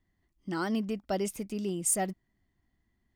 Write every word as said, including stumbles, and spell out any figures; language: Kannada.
ನಾನಿದ್ದಿದ್ ಪರಿಸ್ಥಿತಿಲಿ ಸರ್